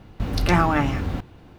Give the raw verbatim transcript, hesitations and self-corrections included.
แกเอาไงอะ